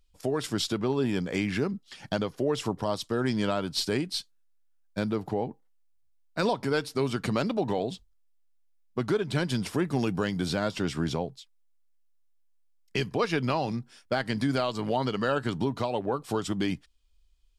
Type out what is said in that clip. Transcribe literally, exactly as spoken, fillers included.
force for stability in Asia and a force for prosperity in the United States, end of quote. And look, that's those are commendable goals, but good intentions frequently bring disastrous results. If Bush had known back in two thousand one that America's blue-collar workforce would be